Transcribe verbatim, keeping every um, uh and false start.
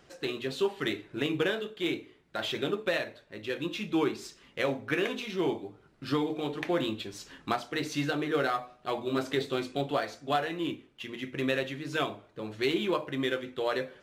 tende a sofrer. Lembrando que tá chegando perto, é dia vinte e dois, é o grande jogo, jogo contra o Corinthians, mas precisa melhorar algumas questões pontuais. Guarani, time de primeira divisão, então veio a primeira vitória,